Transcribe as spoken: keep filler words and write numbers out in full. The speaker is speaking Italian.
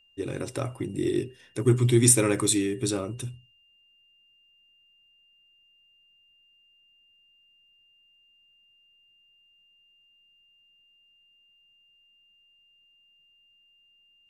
in realtà, quindi da quel punto di vista non è così pesante.